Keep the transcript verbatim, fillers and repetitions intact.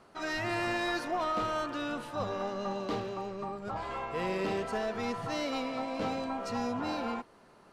Is wonderful. It's everything to me.